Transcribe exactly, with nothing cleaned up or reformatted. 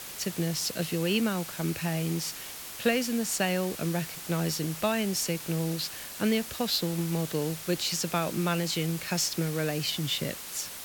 effectiveness of your email campaigns, closing the sale and recognising buying signals, and the Apostle model, which is about managing customer relationships.